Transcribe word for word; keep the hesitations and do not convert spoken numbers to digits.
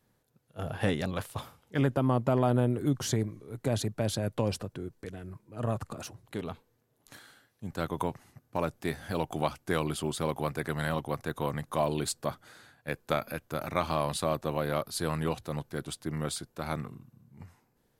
äh, heidän leffa. Eli tämä on tällainen yksi käsi pesee toista tyyppinen ratkaisu. Kyllä. Niin tämä koko paletti elokuvateollisuus, elokuvan tekeminen, elokuvan teko on niin kallista, että, että rahaa on saatava ja se on johtanut tietysti myös sitten tähän